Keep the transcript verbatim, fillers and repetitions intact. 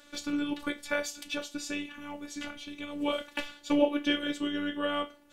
just a little quick test just to see how this is actually going to work. So what we'll do is we're going to grab